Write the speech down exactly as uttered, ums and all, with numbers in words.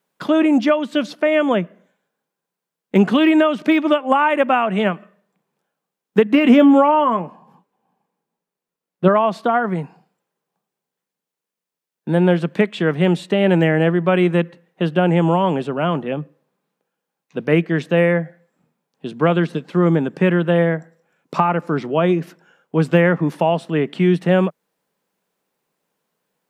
including Joseph's family, including those people that lied about him, that did him wrong. They're all starving. And then there's a picture of him standing there, and everybody that has done him wrong is around him. The baker's there. His brothers that threw him in the pit are there. Potiphar's wife was there who falsely accused him.